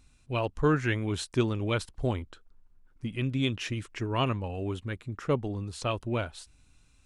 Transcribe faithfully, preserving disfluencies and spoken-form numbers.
While Pershing was still in West Point, the Indian chief Geronimo was making trouble in the southwest.